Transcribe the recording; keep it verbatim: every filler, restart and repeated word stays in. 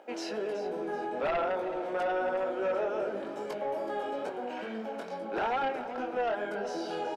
By my blood, like the virus.